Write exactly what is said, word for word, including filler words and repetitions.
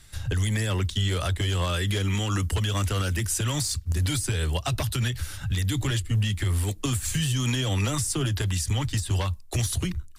Louis Merle qui accueillera également le premier internat d'excellence des Deux-Sèvres. À Parthenay, les deux collèges publics vont eux fusionner en un seul établissement qui sera construit